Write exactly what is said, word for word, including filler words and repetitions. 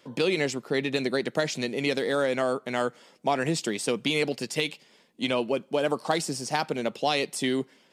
billionaires were created in the Great Depression than any other era in our in our modern history. So being able to take, you know, what whatever crisis has happened and apply it to